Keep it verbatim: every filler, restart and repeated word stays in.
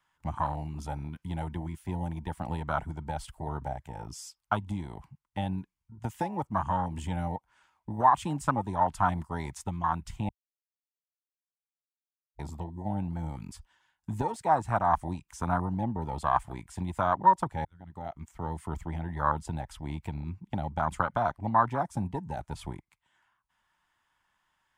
Mahomes, and, you know, do we feel any differently about who the best quarterback is? I do. And the thing with Mahomes, you know, watching some of the all-time greats, the Montana, the Warren Moons, those guys had off weeks, and I remember those off weeks, and you thought, well, it's okay. They're going to go out and throw for three hundred yards the next week and, you know, bounce right back. Lamar Jackson did that this week.